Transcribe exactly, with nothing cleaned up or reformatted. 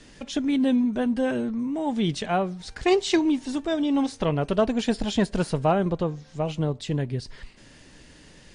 O czym innym będę mówić, a skręcił mi w zupełnie inną stronę. To dlatego się strasznie stresowałem, bo to ważny odcinek jest.